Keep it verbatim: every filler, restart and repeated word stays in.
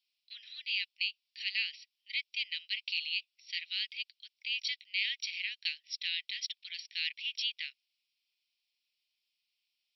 उन्होंने अपने खलास नृत्य नंबर के लिए सर्वाधिक उत्तेजक नया चेहरा का स्टारडस्ट पुरस्कार भी जीता।